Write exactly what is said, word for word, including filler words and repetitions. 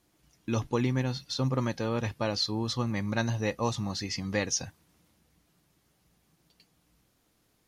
Los polímeros son prometedores para su uso en membranas de ósmosis inversa.